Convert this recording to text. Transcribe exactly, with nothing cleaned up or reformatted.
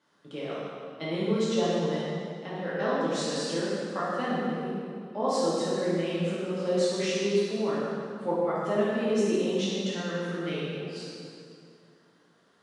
Gale, an English gentleman, and her elder sister, Parthenope, also took her name from the place where she was born, for Parthenope is the ancient term for Naples.